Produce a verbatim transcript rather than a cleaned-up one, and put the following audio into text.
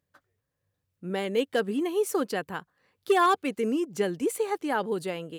میں نے کبھی نہیں سوچا تھا کہ آپ اتنی جلدی صحت یاب ہو جائیں گے۔